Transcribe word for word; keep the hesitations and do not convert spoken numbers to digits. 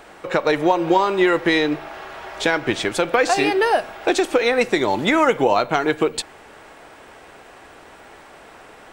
Cup, they've won one European Championship. So basically, oh, yeah, look. They're just putting anything on. Uruguay apparently have put